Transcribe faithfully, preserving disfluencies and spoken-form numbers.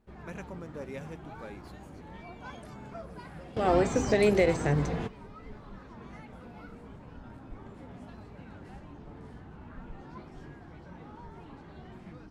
me recomendarías de tu país? Wow, eso suena interesante.